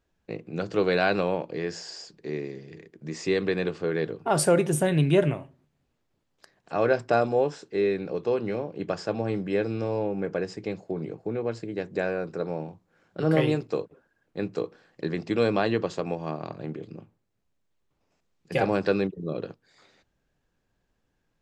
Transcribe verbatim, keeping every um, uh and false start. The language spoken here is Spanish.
Eh, nuestro verano es eh, diciembre, enero, febrero. Ah, o sea, ahorita están en invierno. Ahora estamos en otoño y pasamos a invierno, me parece que en junio. Junio parece que ya, ya entramos. Ah, no, Ok. no, miento. Miento. El veintiuno de mayo pasamos a, a invierno. Ya. Estamos entrando en invierno ahora.